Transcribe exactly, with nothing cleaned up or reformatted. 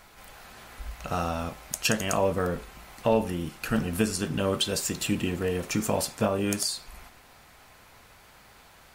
uh, checking all of our all of the currently visited nodes. That's the two D array of true false values.